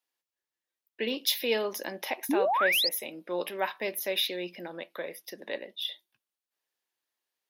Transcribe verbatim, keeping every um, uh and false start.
Bleach fields and textile processing brought rapid socio-economic growth to the village.